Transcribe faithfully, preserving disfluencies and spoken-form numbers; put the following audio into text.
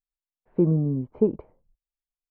femininitet,